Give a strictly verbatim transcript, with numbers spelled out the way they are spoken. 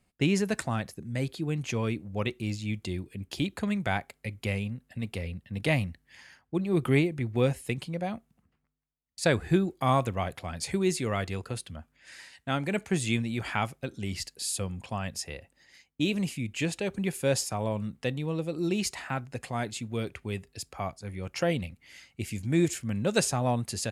These are the clients that make you enjoy what it is you do and keep coming back again and again and again. Wouldn't you agree it'd be worth thinking about? So who are the right clients? Who is your ideal customer? Now, I'm going to presume that you have at least some clients here. Even if you just opened your first salon, then you will have at least had the clients you worked with as part of your training. If you've moved from another salon to set